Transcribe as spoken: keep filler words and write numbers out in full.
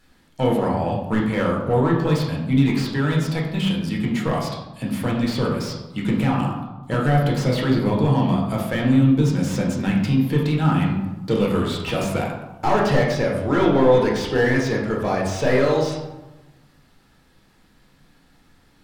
Overhaul, repair, or replacement, you need experienced technicians you can trust and friendly service you can count on. Aircraft Accessories of Oklahoma, a family-owned business since nineteen fifty-nine, delivers just that. Our techs have real-world experience and provide sales,